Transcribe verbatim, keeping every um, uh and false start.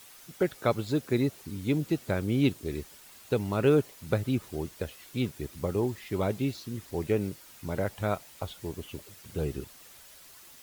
پٮ۪ٹھ قبضہٕ کٔرِتھ یِم تہِ تعمیٖر کٔرِتھ تہٕ مرٲٹھۍ بحری فوج تشکیل دِتھ بڑھوو شیواجی سٕنٛدۍ فوجن مراٹھا اثر و رسوخُک دٲیرٕ۔